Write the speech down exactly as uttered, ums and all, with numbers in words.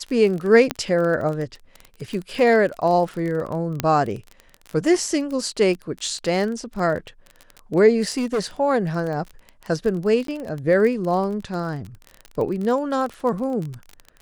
be in great terror of it, if you care at all for your own body. For this single stake which stands apart, where you see this horn hung up, has been waiting a very long time, but we know not for whom.